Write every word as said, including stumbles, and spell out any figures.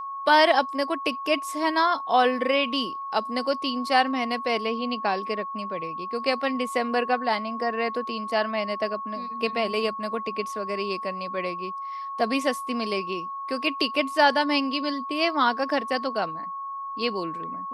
पर अपने को टिकट्स है ना ऑलरेडी, अपने को तीन चार महीने पहले ही निकाल के रखनी पड़ेगी, क्योंकि अपन दिसंबर का प्लानिंग कर रहे हैं, तो तीन चार महीने तक अपने हम्म के हम्म पहले ही हम्म। अपने को टिकट्स वगैरह ये करनी पड़ेगी। तभी सस्ती मिलेगी, क्योंकि टिकट ज्यादा महंगी मिलती है, वहां का खर्चा तो कम है। ये बोल रही हूँ मैं।